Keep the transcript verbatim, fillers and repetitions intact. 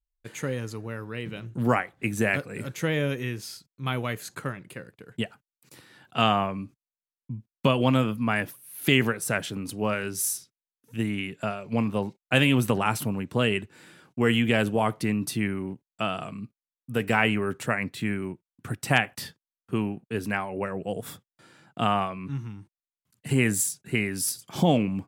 Atreya is a were-raven. Right, exactly. A- Atreya is my wife's current character. Yeah. Um, but one of my favorite sessions was the uh, one of the I think it was the last one we played, where you guys walked into um, the guy you were trying to protect, who is now a werewolf. Um, mm-hmm. His his home